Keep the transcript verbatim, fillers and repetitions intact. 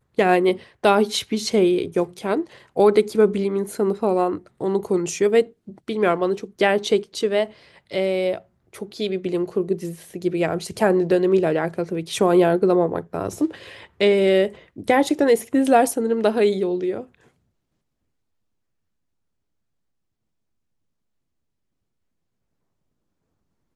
Yani daha hiçbir şey yokken oradaki böyle bilim insanı falan onu konuşuyor ve bilmiyorum, bana çok gerçekçi ve e, çok iyi bir bilim kurgu dizisi gibi gelmişti. Kendi dönemiyle alakalı, tabii ki şu an yargılamamak lazım. E, gerçekten eski diziler sanırım daha iyi oluyor.